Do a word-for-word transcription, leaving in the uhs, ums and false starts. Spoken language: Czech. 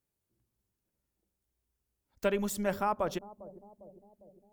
Tady musíme chápat, že